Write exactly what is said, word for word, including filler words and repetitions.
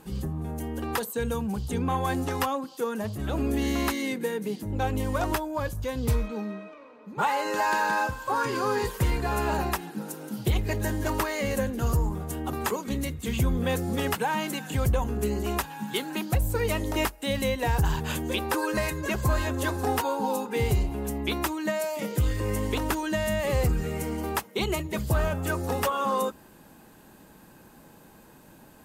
Solo mutima wandi wa utola. Tell me, baby, ngani wewe, what can you do? My love for you is bigger, bigger than the way I know. I'm proving it to you, make me blind if you don't believe. Give me peso yande telela, bitule ndefo ya mchokubo ube. Bitule, bitule, ine ndefo ya mchokubo.